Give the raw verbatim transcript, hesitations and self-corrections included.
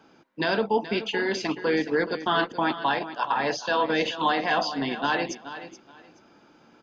Notable features include Rubicon Point Light, the highest elevation lighthouse in the United States.